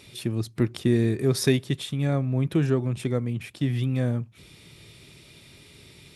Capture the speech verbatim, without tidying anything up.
objetivos, porque eu sei que tinha muito jogo antigamente que vinha